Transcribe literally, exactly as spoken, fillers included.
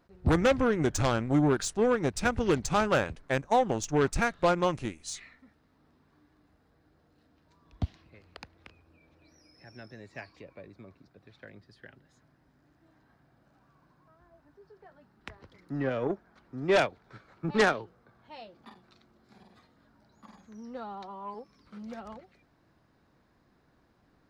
remembering the time we were exploring a temple in Thailand and almost were attacked by monkeys. Okay. We have not been attacked yet by these monkeys, but they're starting to surround us. No. No. Hey. No. Hey. No. No.